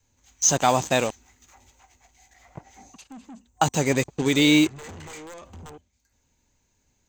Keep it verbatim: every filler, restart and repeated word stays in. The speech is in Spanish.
sacaba cero. Hasta que descubrí